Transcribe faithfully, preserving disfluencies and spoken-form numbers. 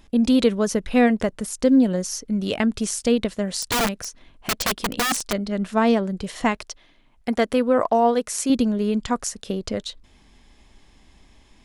Indeed, it was apparent that the stimulus, in the empty state of their stomachs, had taken instant and violent effect, and that they were all exceedingly intoxicated.